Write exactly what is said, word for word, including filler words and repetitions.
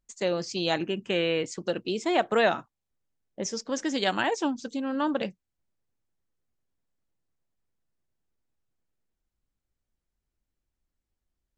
este, o si alguien que supervisa y aprueba. Eso es, ¿cómo es que se llama eso? Eso tiene un nombre.